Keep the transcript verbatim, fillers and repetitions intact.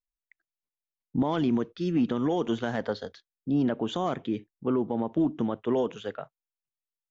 Mali motiivid on looduslähedased, nii nagu saargi võlub oma puutumatu loodusega.